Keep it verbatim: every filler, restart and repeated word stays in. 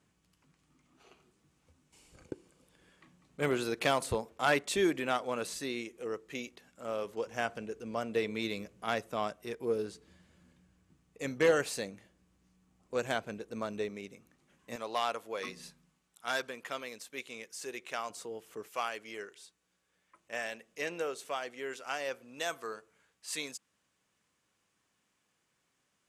Members of the council, I too do not want to see a repeat of what happened at the Monday meeting. I thought it was embarrassing what happened at the Monday meeting in a lot of ways. I've been coming and speaking at City Council for five years. And in those five years, I have never seen